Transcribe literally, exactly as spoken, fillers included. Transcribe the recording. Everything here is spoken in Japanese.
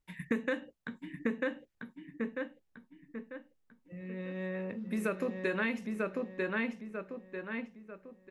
えー、ビザ取ってない、ビザ取ってない、ビザ取ってない、ビザ取って